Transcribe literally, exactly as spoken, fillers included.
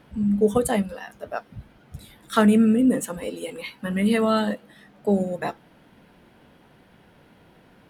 อืม กูเข้าใจมึงแหละ แต่แบบคราวนี้มันไม่เหมือนสมัยเรียนไง มันไม่ใช่ว่ากูแบบ